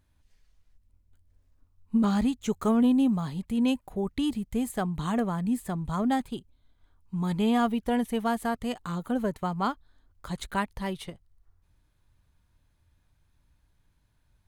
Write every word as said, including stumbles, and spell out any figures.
મારી ચુકવણીની માહિતીને ખોટી રીતે સંભાળવાની સંભાવનાથી મને આ વિતરણ સેવા સાથે આગળ વધવામાં ખચકાટ થાય છે.